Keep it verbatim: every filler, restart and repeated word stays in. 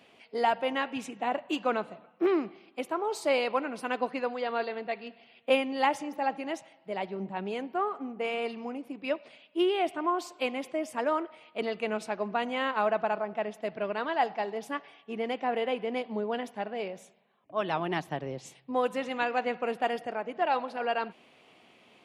la pena visitar y conocer. Estamos, eh, bueno, nos han acogido muy amablemente aquí en las instalaciones del Ayuntamiento del municipio y estamos en este salón en el que nos acompaña ahora para arrancar este programa la alcaldesa Irene Cabrera. Irene, muy buenas tardes. Hola, buenas tardes. Muchísimas gracias por estar este ratito. Ahora vamos a hablar